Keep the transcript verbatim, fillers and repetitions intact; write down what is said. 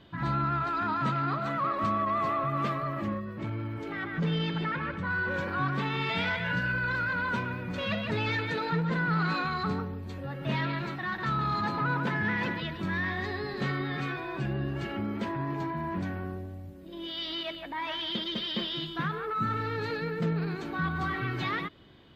đây